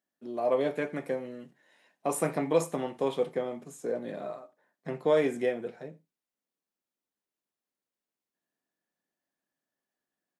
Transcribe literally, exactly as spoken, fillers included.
العربية بتاعتنا كان أصلا كان بلس تمنتاشر كمان، بس يعني آه، كان كويس جامد الحقيقة.